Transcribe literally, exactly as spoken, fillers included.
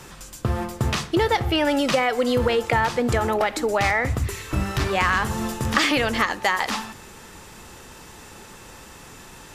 You know that feeling you get when you wake up and don't know what to wear? Yeah, I don't have that.